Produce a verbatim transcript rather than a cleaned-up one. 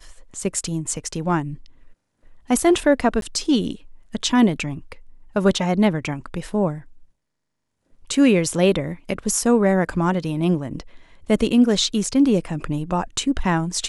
sixteen sixty-one. I sent for a cup of tea, a China drink, of which I had never drunk before. Two years later, it was so rare a commodity in England that the English East India Company bought two pounds